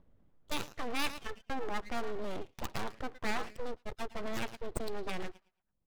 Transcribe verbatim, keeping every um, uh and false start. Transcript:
इस समय आपको मौका मिले कि आपको पास्ट में पता चले या फ्यूचर में जाना,